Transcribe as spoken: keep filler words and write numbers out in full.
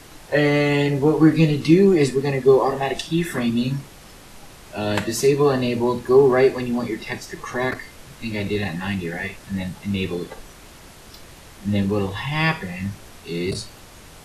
And what we're going to do is we're going to go automatic keyframing, uh, disable enabled, go right when you want your text to crack. I think I did at ninety, right? And then enable it. And then what will happen is